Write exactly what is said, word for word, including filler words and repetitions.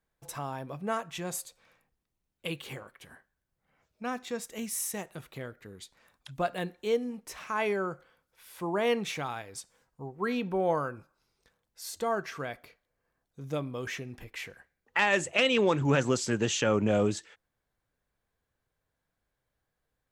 time of not just a character, not just a set of characters, but an entire franchise reborn. Star Trek, the motion picture. As anyone who has listened to this show knows,